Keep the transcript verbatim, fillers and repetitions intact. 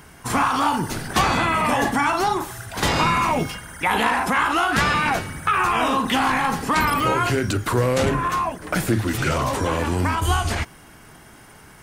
Problem? You got a problem? Oh! You got a problem? Oh! You got a problem? Bulkhead to Prime? I think we've got a problem. Problem?